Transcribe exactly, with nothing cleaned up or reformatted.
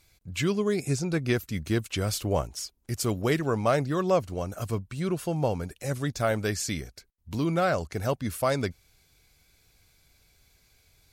Jewelry isn't a gift you give just once. It's a way to remind your loved one of a beautiful moment every time they see it. Blue Nile can help you find the